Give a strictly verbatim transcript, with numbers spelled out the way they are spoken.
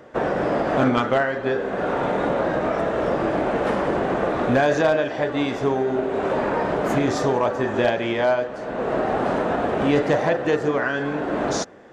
أما بعد، لا زال الحديث في سورة الذاريات يتحدث عن